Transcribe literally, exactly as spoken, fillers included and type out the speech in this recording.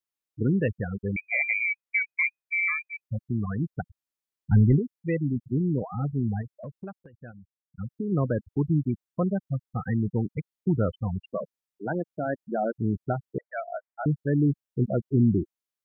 Gründerkerze. Auf den neuen Platz. Angelegt werden die grünen Oasen meist auf Flachdächern. Dazu Norbert Buddendick von der Fachvereinigung Extruder Schaumstoff. Lange Zeit galten Flachdächer als anfällig und als undicht.